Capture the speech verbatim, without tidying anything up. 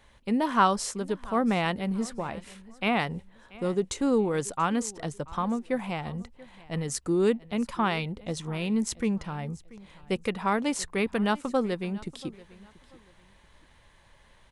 In the house lived a poor man and his wife, and, though the two were as honest as the palm of your hand, and as good and kind as rain in springtime, they could hardly scrape enough of a living to keep